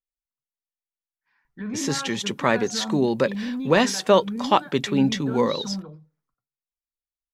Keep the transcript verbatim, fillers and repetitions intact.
sisters to private school, but Wes felt caught between two worlds.